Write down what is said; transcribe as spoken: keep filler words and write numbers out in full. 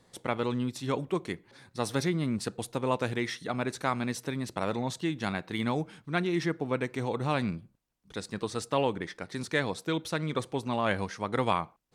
spravedlňujícího útoky. Za zveřejnění se postavila tehdejší americká ministryně spravedlnosti Janet Reno v naději, že povede k jeho odhalení. Přesně to se stalo, když Kačinského styl psaní rozpoznala jeho švagrová.